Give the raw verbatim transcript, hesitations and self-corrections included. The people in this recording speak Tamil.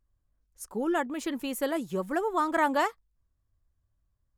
ஸ்கூல் அட்மிஷன் ஃபீஸ் எல்லாம் எவ்வளவு வாங்குறாங்க?